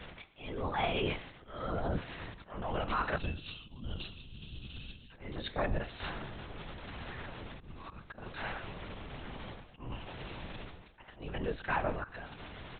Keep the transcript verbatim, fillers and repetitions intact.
in life. Uh, I don't know what a mock-up is. How do you describe this? Mock-up. I can't even describe a mock-up.